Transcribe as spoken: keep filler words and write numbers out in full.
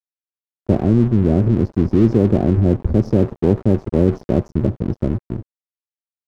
Vor einigen Jahren ist die Seelsorgeeinheit Pressath-Burkhardsreuth-Schwarzenbach entstanden.